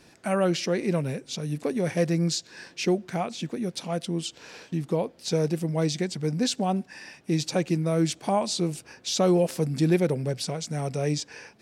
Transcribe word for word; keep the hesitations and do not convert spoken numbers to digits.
arrow straight in on it. So you've got your headings, shortcuts, you've got your titles, you've got uh, different ways you get to it. And this one is taking those parts of so often delivered on websites nowadays,